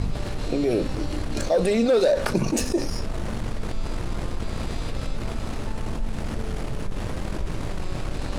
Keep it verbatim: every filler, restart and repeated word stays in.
How do you know that?